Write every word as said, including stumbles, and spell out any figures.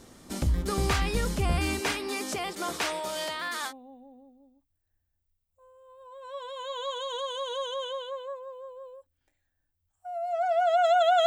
The way you came and you changed my whole life.